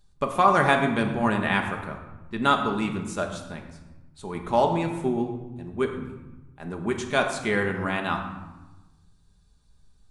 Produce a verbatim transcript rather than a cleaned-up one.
But father, having been born in Africa, did not believe in such things. So he called me a fool and whipped me, and the witch got scared and ran out.